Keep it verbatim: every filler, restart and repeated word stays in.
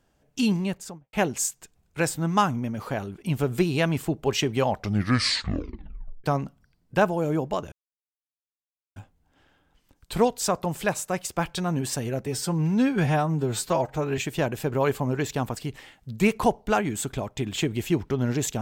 inget som helst resonemang med mig själv inför V M i fotboll tjugo arton i Ryssland. Utan där var jag och jobbade. Trots att de flesta experterna nu säger att det som nu händer startade den tjugofjärde februari från den ryska anfallskriget, det kopplar ju såklart till tjugo fjorton när den ryska